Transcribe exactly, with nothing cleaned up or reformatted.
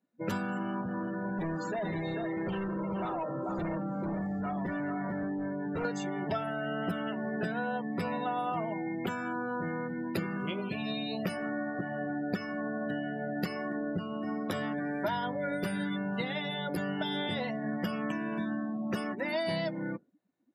But you wind up alone again. If I were a gambling man, never